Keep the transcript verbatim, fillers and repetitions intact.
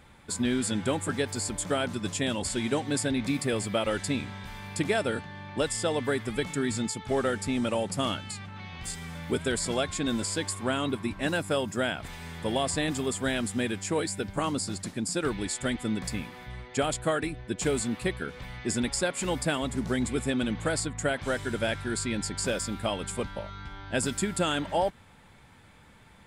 this news, and don't forget to subscribe to the channel so you don't miss any details about our team. Together, let's celebrate the victories and support our team at all times. With their selection in the sixth round of the N F L Draft, the Los Angeles Rams made a choice that promises to considerably strengthen the team. Josh Carty, the chosen kicker, is an exceptional talent who brings with him an impressive track record of accuracy and success in college football. As a two-time all